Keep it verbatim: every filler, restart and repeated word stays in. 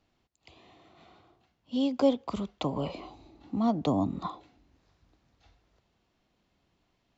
игорь крутой мадонна